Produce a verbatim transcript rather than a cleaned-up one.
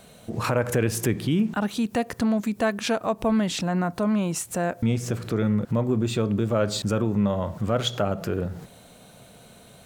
charakterystyki. Architekt mówi także o pomyśle na to miejsce. Miejsce, w którym mogłyby się odbywać zarówno warsztaty,